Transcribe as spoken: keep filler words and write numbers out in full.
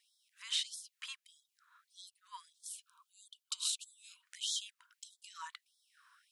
vicious people, he rules, would destroy the sheep of God.